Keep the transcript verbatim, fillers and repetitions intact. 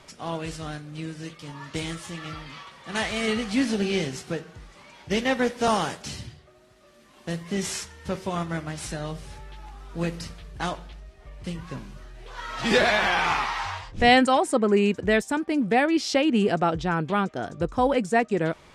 always on music and dancing, and and, I, and it usually is, but they never thought that this performer, myself, would outthink them. Yeah! Fans also believe there's something very shady about John Branca, the co-executor